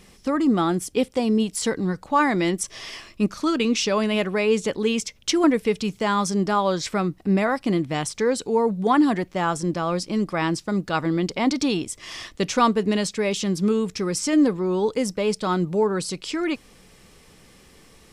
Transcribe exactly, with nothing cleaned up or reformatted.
thirty months if they meet certain requirements, including showing they had raised at least two hundred fifty thousand dollars from American investors or one hundred thousand dollars in grants from government entities. The Trump administration's move to rescind the rule is based on border security